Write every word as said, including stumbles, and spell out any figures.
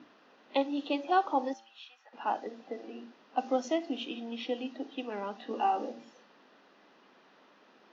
and he can tell common species apart instantly, a process which initially took him around two hours.